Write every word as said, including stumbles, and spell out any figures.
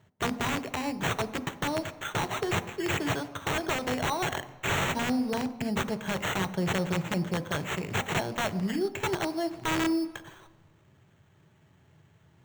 A bag egg was the most precious pieces of cargo they are. So let's into the cut softly those synthesis so that you can overthink